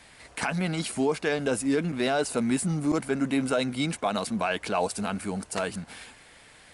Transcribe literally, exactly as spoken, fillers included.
Kann mir nicht vorstellen, dass irgendwer es vermissen wird, wenn du dem seinen Genspann aus dem Wald klaust, in Anführungszeichen.